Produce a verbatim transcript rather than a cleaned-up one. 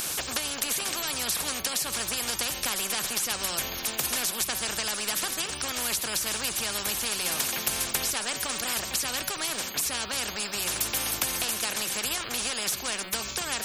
veinticinco años juntos ofreciéndote calidad y sabor. Nos gusta hacerte la vida fácil con nuestro servicio a domicilio. Saber comprar, saber comer, saber vivir. En Carnicería Miguel Escuer, Doctor